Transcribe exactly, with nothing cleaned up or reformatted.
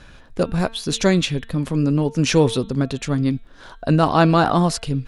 that perhaps the stranger had come from the northern shores of the Mediterranean, and that I might ask him